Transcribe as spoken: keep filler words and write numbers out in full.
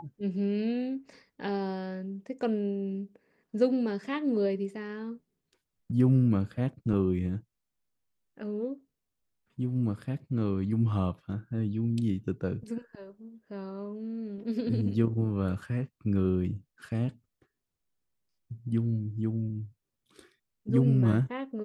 Ừm hứm. Ờ, thế còn Dung mà khác người thì sao? Dung mà khác người hả? Ừ, Dung mà khác người, dung hợp hả? Hay là dung gì, từ từ. Dung hợp không? Dung và khác người, khác. Dung, dung, Dung dung mà hả? khác người.